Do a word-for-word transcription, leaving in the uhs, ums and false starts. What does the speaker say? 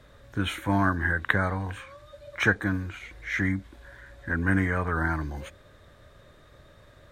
This farm had cattle, chickens, sheep, and many other animals.